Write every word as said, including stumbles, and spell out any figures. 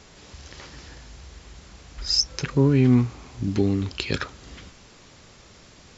Строим бункер.